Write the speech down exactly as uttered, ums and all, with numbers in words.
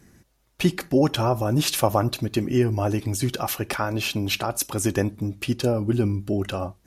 Pik Botha war nicht verwandt mit dem ehemaligen südafrikanischen Staatspräsidenten Pieter Willem Botha.